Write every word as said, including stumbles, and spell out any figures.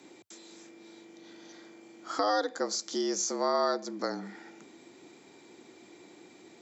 харьковские свадьбы